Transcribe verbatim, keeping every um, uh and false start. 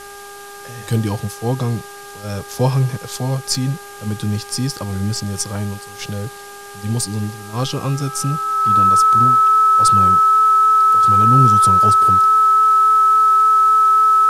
äh, können dir auch einen Vorgang, äh, Vorhang vorziehen, damit du nichts siehst, aber wir müssen jetzt rein und so schnell. Die mussten so eine Drainage ansetzen, die dann das Blut aus, meinem, aus meiner Lunge sozusagen rauspumpt.